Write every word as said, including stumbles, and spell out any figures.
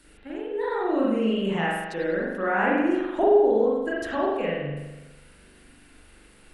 I know thee, Hester, for I behold the token.